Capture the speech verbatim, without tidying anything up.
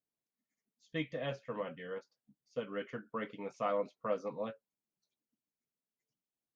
"Speak to Esther, my dearest," said Richard, breaking the silence presently.